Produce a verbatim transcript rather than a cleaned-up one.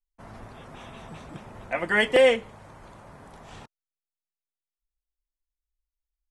Have a great day.